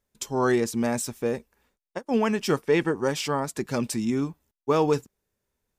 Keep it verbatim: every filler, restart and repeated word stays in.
notorious Mass Effect. Ever wanted your favorite restaurants to come to you? Well, with